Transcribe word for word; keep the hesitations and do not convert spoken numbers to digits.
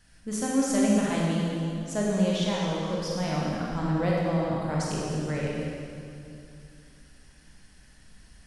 The sun was setting behind me. Suddenly a shadow eclipsed my own upon the red loam across the open grave.